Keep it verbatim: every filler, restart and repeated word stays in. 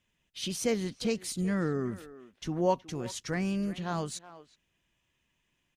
She says it takes nerve to walk to a strange house